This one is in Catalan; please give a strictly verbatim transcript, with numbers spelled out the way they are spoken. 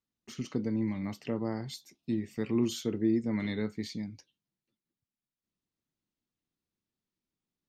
recursos que tenim al nostre abast i fer-los servir de manera eficient.